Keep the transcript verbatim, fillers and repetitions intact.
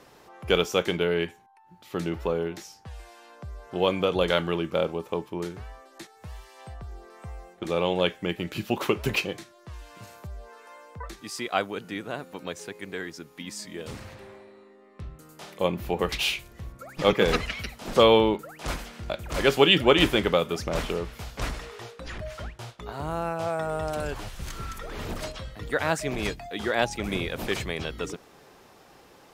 get a secondary for new players. One that like I'm really bad with, hopefully. Because I don't like making people quit the game. You see, I would do that, but my secondary is a B C M. Unforge. Okay, so I, I guess what do you what do you think about this matchup? Uh, you're asking me. You're asking me a fish main that doesn't.